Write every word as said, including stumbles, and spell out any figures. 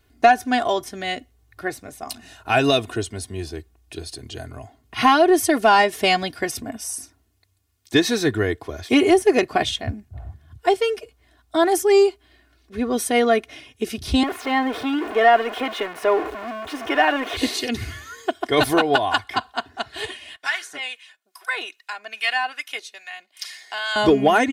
That's my ultimate Christmas song. I love Christmas music just in general. How to survive family Christmas? This is a great question. It is a good question. I think, honestly, people say, like, if you can't stand the heat, get out of the kitchen. So just get out of the kitchen. Go for a walk. I say, great, I'm going to get out of the kitchen then. Um, but why do